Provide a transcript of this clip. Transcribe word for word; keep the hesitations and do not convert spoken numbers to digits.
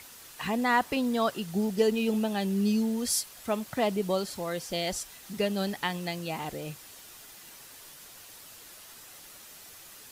hanapin nyo, i-google nyo yung mga news from credible sources. Ganon ang nangyari.